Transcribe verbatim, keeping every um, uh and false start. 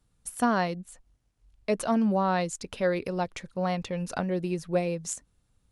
Besides, it's unwise to carry electric lanterns under these waves.